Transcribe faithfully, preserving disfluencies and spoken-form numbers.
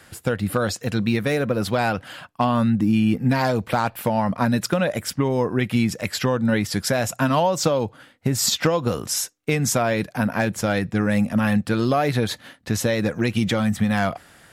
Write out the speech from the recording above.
thirty-first. It'll be available as well on the Now platform, and it's going to explore Ricky's extraordinary success and also his struggles inside and outside the ring. And I am delighted to say that Ricky joins me now.